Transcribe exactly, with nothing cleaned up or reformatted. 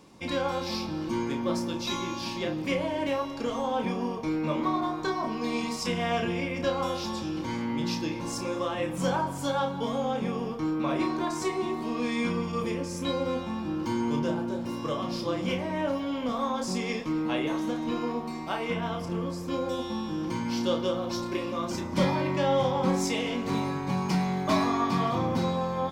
Идешь, ты постучишь, я дверь открою, но монотонный серый дождь мечты смывает за собою мою красивую весну. Куда-то в прошлое уносит, а я вздохну, а я взгрустну, что дождь приносит только осень.